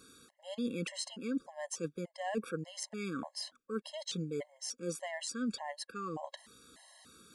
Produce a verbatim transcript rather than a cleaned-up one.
Many interesting implements have been dug from these mounds, or kitchen middens, as they are sometimes called.